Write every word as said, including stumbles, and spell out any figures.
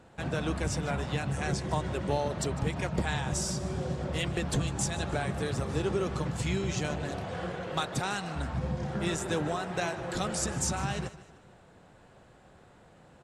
And Lucas Zelarayán has on the ball to pick a pass in between center back. There's a little bit of confusion. And Matan is the one that comes inside.